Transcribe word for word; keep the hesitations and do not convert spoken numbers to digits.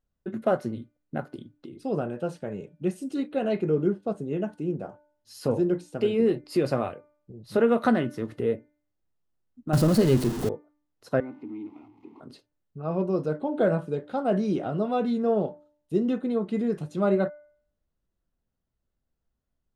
ループパーツになくていいっていう。そうだね、確かに。レッスン中いっかいないけど、ループパーツに入れなくていいんだ。そう。全力値っていう強さがある。うん、それがかなり強くて、まあそのせいで結構使い勝手もいいのかなっていう感じ。なるほど。じゃあ今回のアップでかなりアノマリーの全力における立ち回りが